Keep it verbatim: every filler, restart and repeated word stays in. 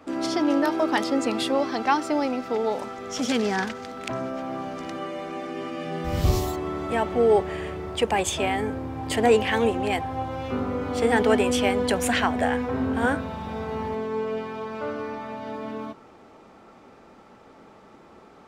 是您的汇款申请书，很高兴为您服务。谢谢你啊。要不就把钱存在银行里面，身上多点钱总是好的啊。